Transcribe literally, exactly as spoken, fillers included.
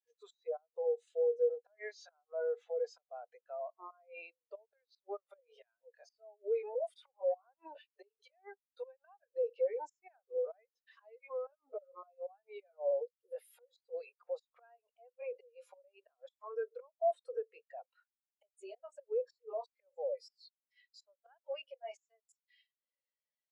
to Seattle for the entire summer for a sabbatical. My daughters were very young, so we moved from one daycare to another daycare in Seattle, right? I remember my one-year-old, the first week, was crying every day for eight hours from the drop-off to the pickup. At the end of the week, she lost her voice. So that weekend I said,